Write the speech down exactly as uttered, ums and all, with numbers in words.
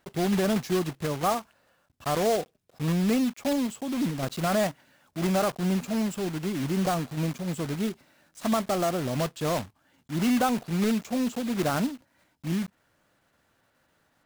도움되는 주요 지표가 바로 국민 총소득입니다. 지난해 우리나라 국민 총소득이 일 인당 국민 총소득이 삼만 달러를 넘었죠. 일 인당 국민 총소득이란 일